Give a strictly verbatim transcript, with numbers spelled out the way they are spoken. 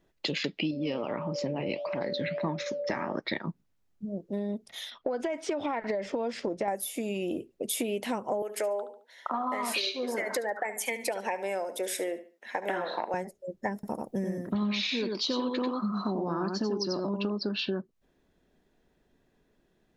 就是毕业了，然后现在也快就是放暑假了，这样。嗯嗯，我在计划着说暑假去去一趟欧洲，哦、但是现在正在办签证，还没有就是还没有完全办好。嗯，哦，是，去欧洲很好玩，而且我觉得欧洲就是